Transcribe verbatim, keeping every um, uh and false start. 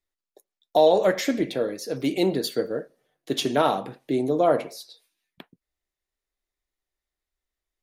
All are tributaries of the Indus River, the Chenab being the largest.